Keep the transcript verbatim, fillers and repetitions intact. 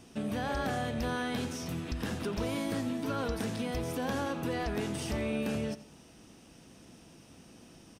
The night, the wind blows against the barren trees.